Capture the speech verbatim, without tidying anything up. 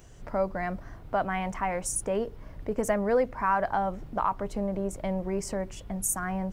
program, but my entire state, because I'm really proud of the opportunities in research and science